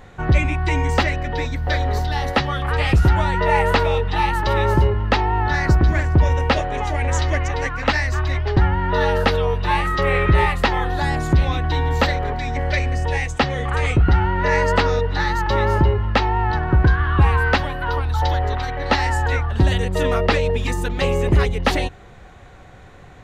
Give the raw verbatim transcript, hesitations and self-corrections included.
Anything you say could be your famous last words. That's right. Last hug, last kiss, last breath. Motherfucker trying to stretch it like elastic. Last song, last day, last word, last one. Anything you say could be your famous last words. Hey, last hug, last kiss, last breath. Trying to stretch it like elastic. A letter to my baby. It's amazing how you change.